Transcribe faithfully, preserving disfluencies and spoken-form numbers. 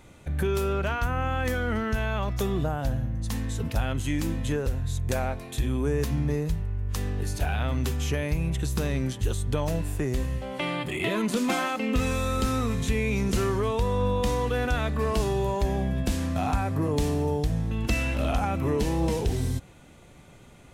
Could iron out the lines. Sometimes you just got to admit it's time to change, 'cause things just don't fit. The ends of my blue jeans are old, and I grow old, I grow old, I grow old.